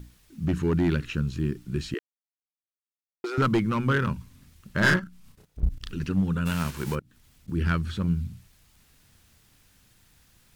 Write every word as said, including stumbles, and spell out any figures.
before the elections this year. This is a big number, you know. Eh? A little more than halfway, but we have some